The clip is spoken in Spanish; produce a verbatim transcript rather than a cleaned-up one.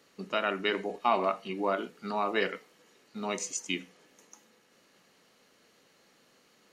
juntar al verbo haba igual no haber, no existir.